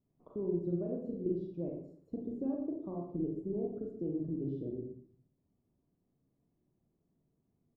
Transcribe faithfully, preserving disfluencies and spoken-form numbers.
Crews are relatively strict to preserve the park in its near-pristine condition.